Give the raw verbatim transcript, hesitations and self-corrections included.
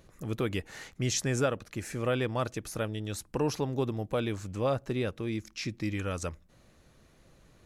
В итоге месячные заработки в феврале-марте по сравнению с прошлым годом упали в два, три, а то и в четыре раза.